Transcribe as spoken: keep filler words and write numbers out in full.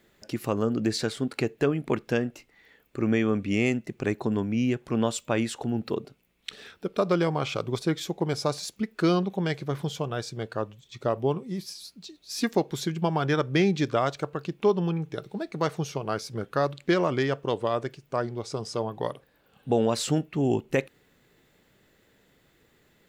aqui falando desse assunto que é tão importante para o meio ambiente, para a economia, para o nosso país como um todo. Deputado Aliel Machado, gostaria que o senhor começasse explicando como é que vai funcionar esse mercado de carbono e, se for possível, de uma maneira bem didática para que todo mundo entenda. Como é que vai funcionar esse mercado pela lei aprovada que está indo à sanção agora? Bom, o assunto técnico